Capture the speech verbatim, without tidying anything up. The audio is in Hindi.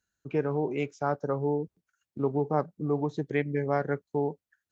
के रहो, एक साथ रहो, लोगों का लोगों से प्रेम व्यवहार रखो।